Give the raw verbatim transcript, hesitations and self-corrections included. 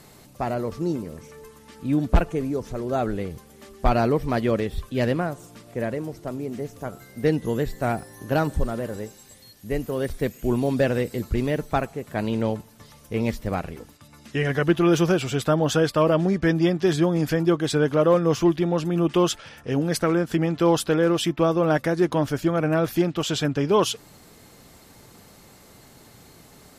para los niños y un parque biosaludable para los mayores, y además crearemos también de esta, dentro de esta gran zona verde, dentro de este pulmón verde, el primer parque canino en este barrio. Y en el capítulo de sucesos estamos a esta hora muy pendientes de un incendio que se declaró en los últimos minutos en un establecimiento hostelero situado en la calle Concepción Arenal ciento sesenta y dos.